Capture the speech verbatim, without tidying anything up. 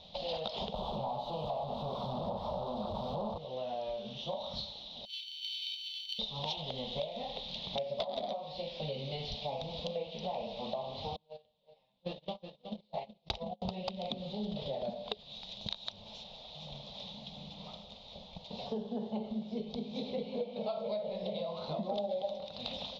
Ja, sorry dat ik het uh, bezocht. We woonden in Verre. Maar ik heb altijd al gezegd van ja, die mensen krijgen niet een beetje blijven. Want anders dan uh, dan is het gewoon een beetje lekker de zon vertellen. Dat wordt een heel grappig.